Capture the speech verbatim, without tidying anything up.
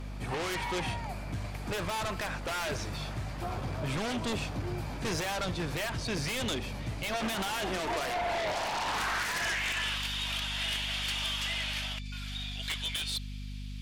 Os rostos levaram cartazes. Juntos fizeram diversos hinos em homenagem ao pai.